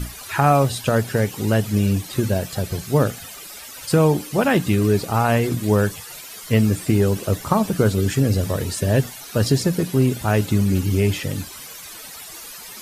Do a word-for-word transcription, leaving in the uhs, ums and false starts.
how Star Trek led me to that type of work. So what I do is I work in the field of conflict resolution, as I've already said, but specifically I do mediation.